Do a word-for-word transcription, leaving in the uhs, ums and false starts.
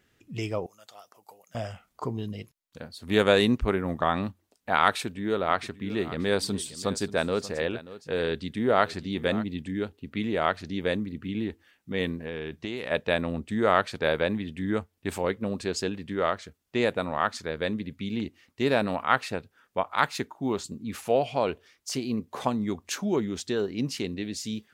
ligger underdrejet på grund af covid nitten. Ja, så vi har været inde på det nogle gange. Er aktier dyre eller aktier billige? Jamen jeg synes sådan set, der er noget til alle. De dyre aktier, de er vanvittigt dyre. De billige aktier, de er vanvittigt billige. Men øh, det, at der er nogle dyre aktier, der er vanvittigt dyre, det får ikke nogen til at sælge de dyre aktier. Det, at der er nogle aktier, der er vanvittigt billige, det er der er nogle aktier, hvor aktiekursen i forhold til en konjunkturjusteret indtjening, det vil sige,